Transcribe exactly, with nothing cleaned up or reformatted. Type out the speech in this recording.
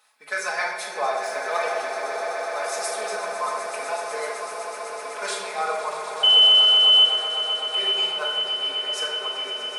Because I have two lives, I have other people. My sisters and my mom cannot bear it. They push me out of one corner and give me nothing to eat except what they eat.